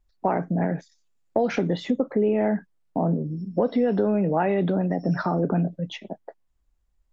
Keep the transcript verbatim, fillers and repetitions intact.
partners all should be super clear on what you're doing, why you're doing that, and how you're going to achieve it.